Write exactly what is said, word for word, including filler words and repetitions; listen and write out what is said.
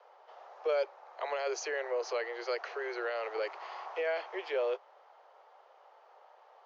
but I'm gonna have the steering wheel so I can just like cruise around and be like, yeah, you're jealous.